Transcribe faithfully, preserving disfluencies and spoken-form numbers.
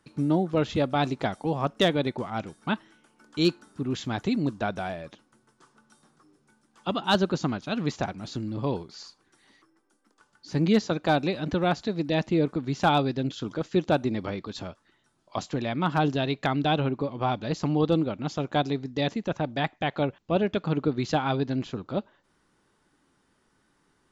नौ वर्षीय बालिकाको हत्या गरेको आरोपमा एक पुरुषमाथि मुद्दा दायर। अब आजको समाचार विस्तारमा सुन्नुहोस्। संघीय सरकारले अन्तर्राष्ट्रिय विद्यार्थीहरूको भिसा आवेदन शुल्क फिर्ता दिने भएको छ। अस्ट्रेलियामा हाल जारी कामदारहरूको अभावलाई सम्बोधन गर्न सरकारले विद्यार्थी तथा ब्याकप्याकर पर्यटकहरूको भिसा आवेदन शुल्क